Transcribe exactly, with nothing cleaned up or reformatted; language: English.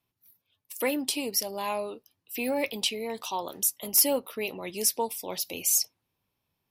Frame tubes allow fewer interior columns, and so create more usable floor space.